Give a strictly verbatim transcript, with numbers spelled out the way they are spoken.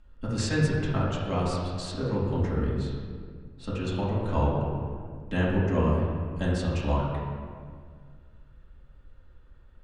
But the sense of touch grasps several contraries, such as hot or cold, damp or dry, and such like.